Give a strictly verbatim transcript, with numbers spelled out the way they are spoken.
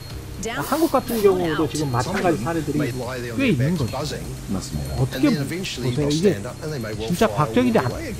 한국 같은 경우도 지금 마찬가지 사례들이 꽤 있는 거죠. 맞습니다. 어떻게 보세요? 이게 진짜 과학적이지 않,